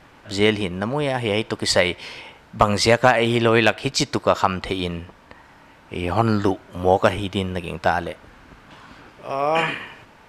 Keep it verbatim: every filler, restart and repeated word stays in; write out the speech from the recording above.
zelhin namuya hi to kisai bangzia ka e loi lak hi chitu ka kham thein e honlu mo ka hidin naging tale a